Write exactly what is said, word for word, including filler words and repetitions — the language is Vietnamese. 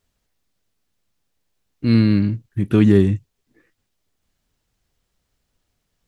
Ừ, thì tôi gì?